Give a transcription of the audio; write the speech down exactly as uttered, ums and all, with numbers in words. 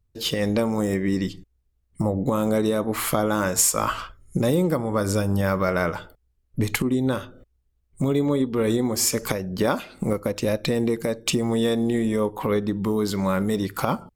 kyenda mu ebiri mu ggwanga lya Bufalansa, naye nga mu bazannyi abalala be tulina mulimu Ibrahim Ssekaggya nga kati atendeka ttiimu ya New York Red Bulls mu Amerika,